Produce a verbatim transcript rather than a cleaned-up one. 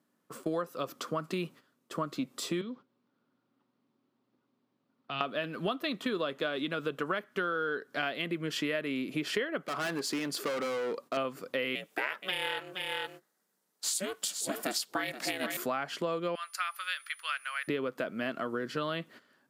fourth of twenty twenty-two. Um, and one thing too, like, uh, you know, the director, uh, Andy Muschietti, he shared a behind the scenes photo of a Batman man suit with a spray painted Flash logo on top of it. And people had no idea what that meant originally.